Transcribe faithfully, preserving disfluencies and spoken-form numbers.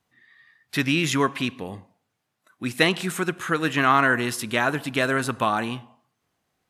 To these, your people, we thank you for the privilege and honor it is to gather together as a body